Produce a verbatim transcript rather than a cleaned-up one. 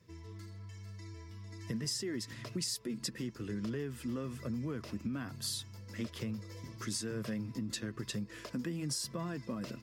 In this series, we speak to people who live, love and work with maps, making, preserving, interpreting and being inspired by them.